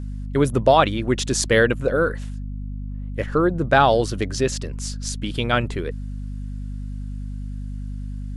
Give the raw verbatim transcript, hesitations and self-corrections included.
It was the body which despaired of the earth. It heard the bowels of existence speaking unto it.